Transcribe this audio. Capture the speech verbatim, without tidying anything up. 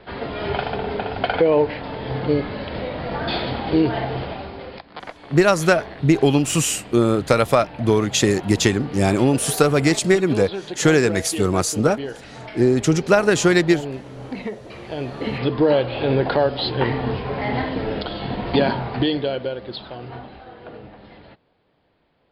Yok. Hı. Hı. Biraz da bir olumsuz e, tarafa doğru şey geçelim. Yani olumsuz tarafa geçmeyelim de şöyle demek istiyorum aslında. E, çocuklar da şöyle bir